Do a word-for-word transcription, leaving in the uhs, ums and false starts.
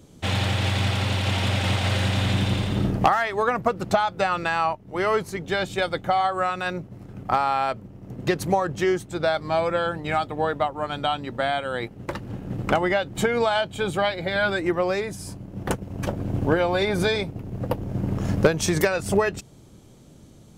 All right, we're gonna put the top down now. We always suggest you have the car running. Uh, gets more juice to that motor, and you don't have to worry about running down your battery. Now we got two latches right here that you release. Real easy. Then she's got a switch